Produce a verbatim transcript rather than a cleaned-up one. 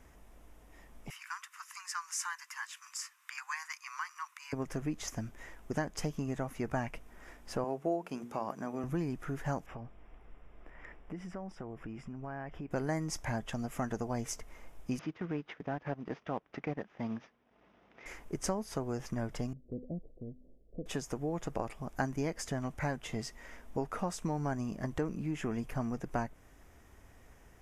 If you're going to put things on the side attachments, be aware that you might not be able to reach them without taking it off your back, so a walking partner will really prove helpful. This is also a reason why I keep a lens pouch on the front of the waist, easy to reach without having to stop to get at things. It's also worth noting that extras such as the water bottle and the external pouches will cost more money and don't usually come with a back.